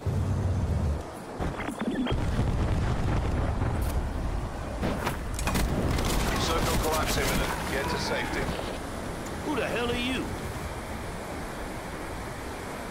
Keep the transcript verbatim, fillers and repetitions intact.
Circle collapse imminent. Get to safety. Who the hell are you?